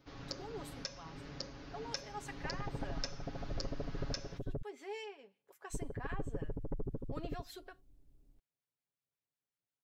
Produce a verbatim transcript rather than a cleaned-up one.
Como assim passa? É o nosso, é a nossa casa. Pois é, vou ficar sem casa. Ao nível super